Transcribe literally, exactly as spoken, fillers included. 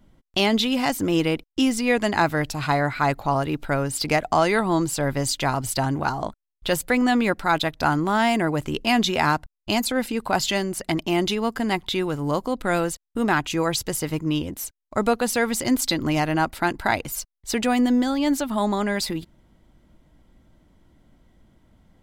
Angie has made it easier than ever to hire high-quality pros to get all your home service jobs done well. Just bring them your project online or with the Angie app, answer a few questions, and Angie will connect you with local pros who match your specific needs. Or book a service instantly at an upfront price. So join the millions of homeowners who...